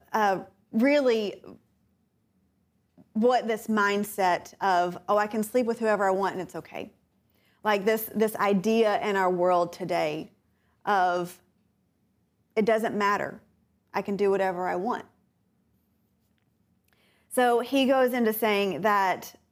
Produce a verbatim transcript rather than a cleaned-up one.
uh, really what this mindset of, oh, I can sleep with whoever I want and it's okay. Like this, this idea in our world today of it doesn't matter. I can do whatever I want. So he goes into saying that